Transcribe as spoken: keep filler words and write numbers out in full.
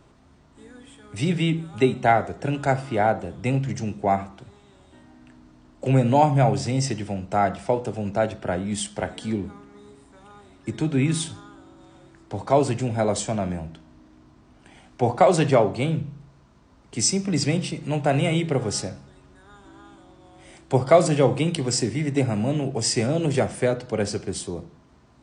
Vive deitada, trancafiada dentro de um quarto, com enorme ausência de vontade, falta vontade para isso, para aquilo. E tudo isso por causa de um relacionamento. Por causa de alguém que simplesmente não está nem aí para você. Por causa de alguém que você vive derramando oceanos de afeto por essa pessoa.